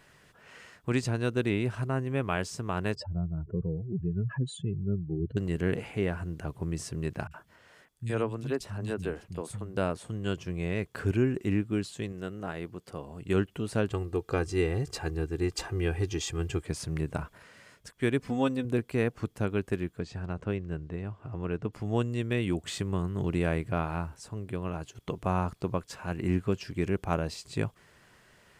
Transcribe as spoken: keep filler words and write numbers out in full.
우리 자녀들이 하나님의 말씀 안에 자라나도록 우리는 할 수 있는 모든 일을 해야 한다고 믿습니다. 여러분들의 자녀들 또 손자, 손녀 중에 글을 읽을 수 있는 나이부터 열두 살 정도까지의 자녀들이 참여해 주시면 좋겠습니다. 특별히 부모님들께 부탁을 드릴 것이 하나 더 있는데요. 아무래도 부모님의 욕심은 우리 아이가 성경을 아주 또박또박 잘 읽어주기를 바라시지요.